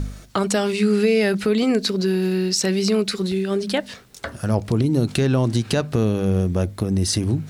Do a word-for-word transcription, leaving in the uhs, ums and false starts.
interviewer Pauline autour de sa vision autour du handicap. Alors Pauline, quel handicap euh, bah, connaissez-vous ?